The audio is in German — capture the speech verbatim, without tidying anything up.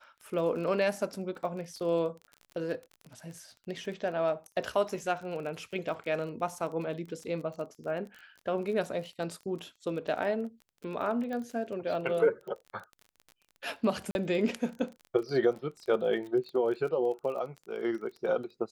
floaten. Und er ist da zum Glück auch nicht so, also was heißt nicht schüchtern, aber er traut sich Sachen und dann springt auch gerne im Wasser rum. Er liebt es eh im Wasser zu sein. Darum ging das eigentlich ganz gut. So mit der einen im Arm die ganze Zeit und der andere macht sein Ding. Hört sich ganz witzig an eigentlich. Oh, ich hätte aber auch voll Angst, ey, sag ich dir ehrlich, dass